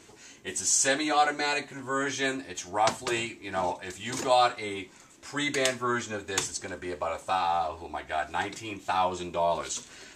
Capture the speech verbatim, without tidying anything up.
It's a semi-automatic conversion. It's roughly, you know, if you got a pre-band version of this, it's going to be about a, oh my God, nineteen thousand dollars.